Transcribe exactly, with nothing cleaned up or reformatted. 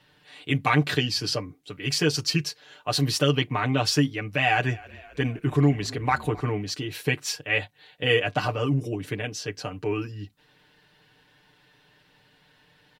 en bankkrise, som, som vi ikke ser så tit, og som vi stadigvæk mangler at se, jamen hvad er det, den økonomiske, makroøkonomiske effekt af, af at der har været uro i finanssektoren, både i